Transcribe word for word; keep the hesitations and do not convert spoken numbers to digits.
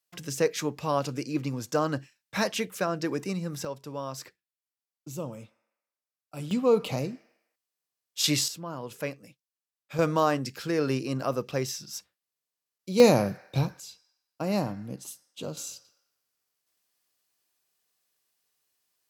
After the sexual part of the evening was done, Patrick found it within himself to ask, "Zoe, are you okay?" She smiled faintly, her mind clearly in other places. "Yeah, Pat, I am. It's just..."